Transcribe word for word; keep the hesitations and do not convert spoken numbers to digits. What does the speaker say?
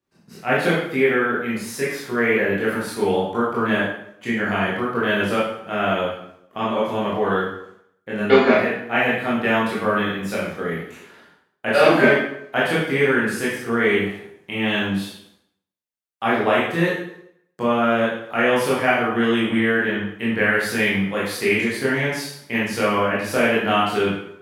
I took theater in sixth grade at a different school, Burt Burnett Junior High. Burt Burnett is up uh, on the Oklahoma border, and then I Okay. had I had come down to Vernon in seventh grade. I took Okay. I took theater in sixth grade, and I liked it, but I also had a really weird and embarrassing like stage experience, and so I decided not to